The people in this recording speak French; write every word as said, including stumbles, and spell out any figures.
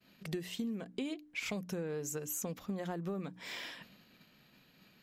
de film et chanteuse. Son premier album